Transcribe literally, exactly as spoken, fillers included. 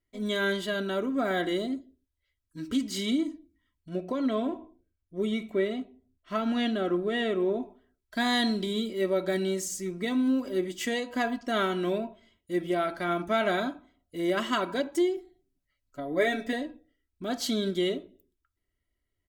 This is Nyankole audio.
enyanja na Rubare, Mpigi, Mukono, Bwikwe hamwe na Ruweero kandi ebaganisibwemu ebicweka bitaano ebya Kampala ey'ahagati, Kawempe, Makindye